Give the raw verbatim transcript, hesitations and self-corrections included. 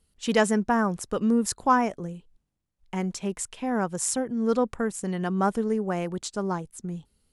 She doesn't bounce but moves quietly and takes care of a certain little person in a motherly way which delights me.